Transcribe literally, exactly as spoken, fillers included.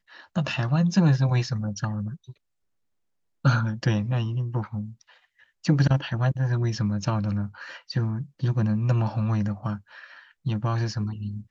那台湾这个是为什么造的？呃，对，那一定不红，就不知道台湾这是为什么造的呢？就如果能那么宏伟的话，也不知道是什么原因。